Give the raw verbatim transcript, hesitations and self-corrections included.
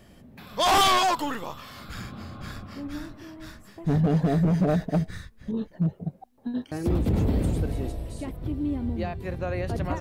O kurwa! czterdzieści. Ja pierdolę, jeszcze ma